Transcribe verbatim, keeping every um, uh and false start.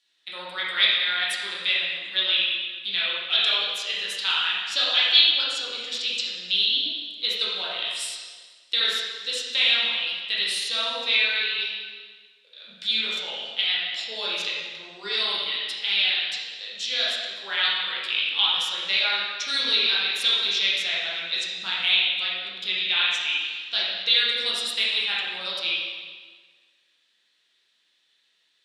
or great-grandparents would have been really, you know, adults at this time. So I think what's so interesting to me is the what ifs. There's this family that is so very beautiful and poised and brilliant and just groundbreaking, honestly. They are truly, I mean, it's so cliche to say, but I mean, it's my name, like in Kennedy Dynasty. Like, they're the closest thing we have to royalty.